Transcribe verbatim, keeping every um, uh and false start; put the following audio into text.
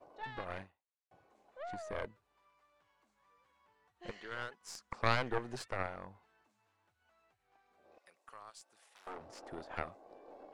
Goodbye, she said. And Durrance climbed over the stile and crossed the fields to his house.